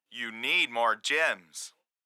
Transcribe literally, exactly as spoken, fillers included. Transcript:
You need more gems.